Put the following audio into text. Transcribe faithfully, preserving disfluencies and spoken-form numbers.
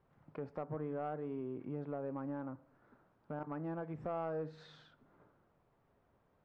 que está por llegar y, y es la de mañana. La de mañana quizá es